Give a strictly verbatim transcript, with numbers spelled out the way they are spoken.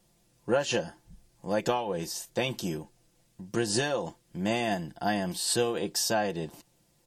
Russia, like always, thank you. Brazil, man, I am so excited.